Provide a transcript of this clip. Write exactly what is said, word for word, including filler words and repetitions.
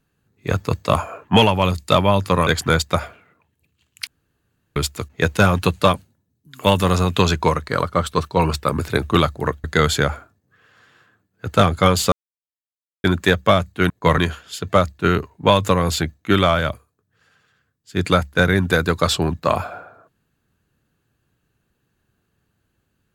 Ja tota, me ollaan valittu tämä Valtoran näistä. Ja tämä on tota, Valtoran on tosi korkealla, kaksituhattakolmesataa metrin kyläkorkeus. Ja, ja tämä on kanssa, sinne tie päättyy, korni, se päättyy Valtoransin kylään ja siitä lähtee rinteet joka suuntaan.